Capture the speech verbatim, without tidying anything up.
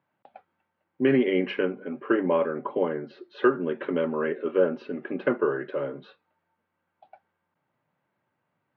Many ancient and pre-modern coins certainly commemorate events in contemporary times.